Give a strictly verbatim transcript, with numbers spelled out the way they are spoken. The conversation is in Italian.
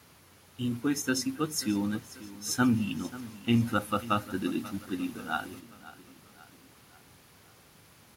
In questa situazione, Sandino entra a far parte delle truppe liberali.